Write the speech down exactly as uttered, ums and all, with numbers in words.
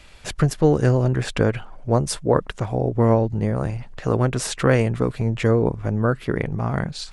This principle, ill understood, once warped the whole world nearly, till it went astray, invoking Jove and Mercury and Mars.